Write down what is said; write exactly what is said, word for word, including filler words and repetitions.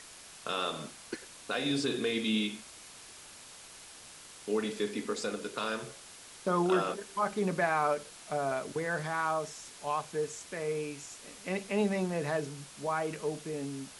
Um, I use it maybe forty, fifty percent of the time. So we're, um, we're talking about uh, warehouse, office space, any, anything that has wide open